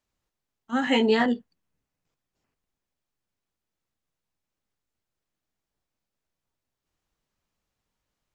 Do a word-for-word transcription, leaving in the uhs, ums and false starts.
Ah, genial.